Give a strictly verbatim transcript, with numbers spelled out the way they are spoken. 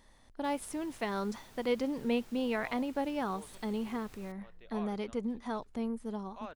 But I soon found that it didn't make me or anybody else any happier, and that it didn't help things at all.